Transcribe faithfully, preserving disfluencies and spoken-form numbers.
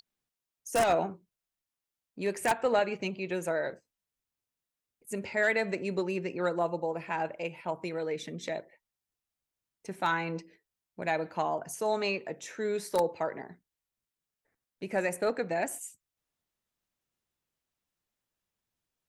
So you accept the love you think you deserve. It's imperative that you believe that you're lovable to have a healthy relationship, to find what I would call a soulmate, a true soul partner. Because I spoke of this